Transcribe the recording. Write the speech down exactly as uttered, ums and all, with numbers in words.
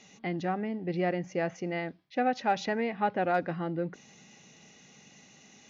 Encamên biryarên siyasî ne. Şeva çarşemê hate ragihandin